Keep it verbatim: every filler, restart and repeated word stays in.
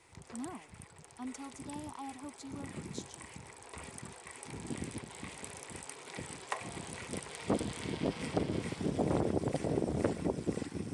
No. Until today, I had hoped you were a Christian.